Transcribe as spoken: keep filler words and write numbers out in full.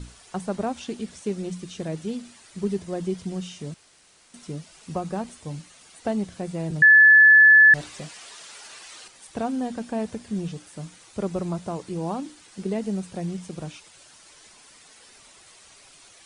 а собравший их все вместе чародей будет владеть мощью, богатством, станет хозяином смерти. Странная какая-то книжица, пробормотал Иоанн, глядя на страницы брошюры.